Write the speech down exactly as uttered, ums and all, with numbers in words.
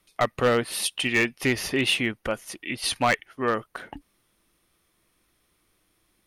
approach to this issue, but it might work.